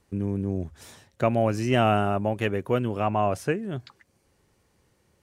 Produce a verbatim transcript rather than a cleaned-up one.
nous, nous, comme on dit en bon québécois, nous ramasser. Là.